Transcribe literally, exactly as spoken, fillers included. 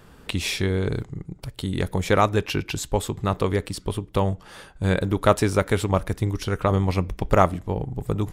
jakiś taki, jakąś radę, czy, czy sposób na to, w jaki sposób tą edukację z zakresu marketingu czy reklamy można by poprawić, bo, bo według